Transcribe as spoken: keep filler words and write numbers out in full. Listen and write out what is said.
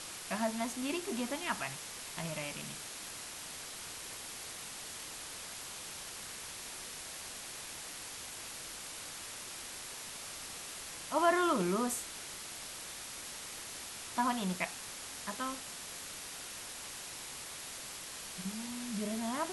Kak Hazna sendiri kegiatannya apa nih akhir-akhir ini? Oh, baru lulus tahun ini Kak? Atau hmm, jurusan apa